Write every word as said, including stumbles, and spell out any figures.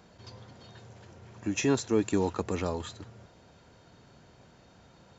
включи настройки окко пожалуйста